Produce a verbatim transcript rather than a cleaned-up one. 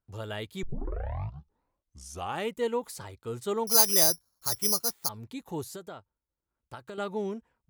भलायकी जायते लोक सायकल चलोवंक लागल्यात हाची म्हाका सामकी खोस जाता. ताका लागून